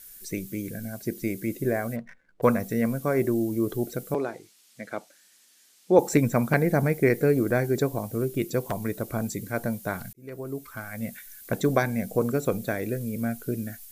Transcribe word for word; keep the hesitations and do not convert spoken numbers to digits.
สี่ปีแล้วนะครับสิบสี่ปีที่แล้วเนี่ยคนอาจจะยังไม่ค่อยดู YouTube สักเท่าไหร่นะครับพวกสิ่งสำคัญที่ทำให้ครีเอเตอร์อยู่ได้คือเจ้าของธุรกิจเจ้าของผลิตภัณฑ์สินค้าต่างๆที่เรียกว่าลูกค้าเนี่ยปัจจุบันเนี่ยคนก็สนใจเรื่องนี้มากขึ้นนะ